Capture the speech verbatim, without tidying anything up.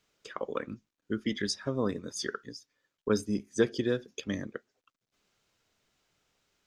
Cowling, who features heavily in the series, was the executive commander.